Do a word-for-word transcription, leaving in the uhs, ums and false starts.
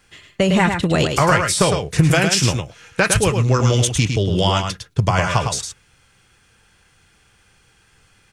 They, they have, have to wait. wait. All right, so, so conventional. conventional. That's, That's what where most people want to buy a house.